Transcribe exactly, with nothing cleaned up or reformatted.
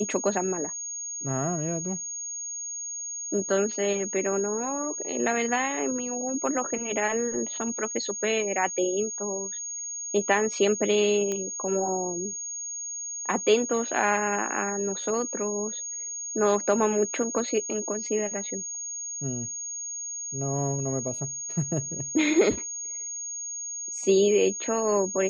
hecho cosas malas. Ah, mira tú. Entonces, pero no, eh, la verdad en mi U por lo general son profes súper atentos, están siempre como atentos a, a nosotros, nos toman mucho en, consi- en consideración. Mm, no, no me pasa. Sí, de hecho, por